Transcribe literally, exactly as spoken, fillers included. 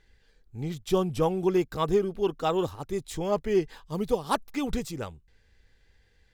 নির্জন জঙ্গলে কাঁধের ওপর কারুর হাতের ছোঁয়া পেয়ে আমি তো আঁতকে উঠেছিলাম।